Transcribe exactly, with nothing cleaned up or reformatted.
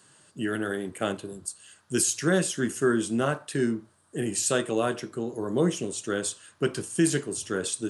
urinary incontinence. The stress refers not to any psychological or emotional stress, but to physical stress. The